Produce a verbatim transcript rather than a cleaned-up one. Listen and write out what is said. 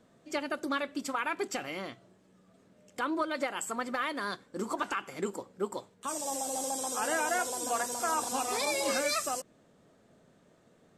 चढ़े तो तुम्हारे पिछवाड़ा पे चढ़े हैं। कम बोलो जरा, समझ में आए ना? रुको बताते हैं, रुको रुको। अरे अरे बड़का हरामी है साला।